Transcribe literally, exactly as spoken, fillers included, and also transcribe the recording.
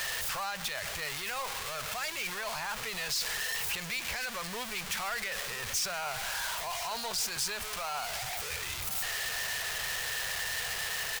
project. Uh, you know, uh, finding real happiness can be kind of a moving target. It's uh, almost as if uh,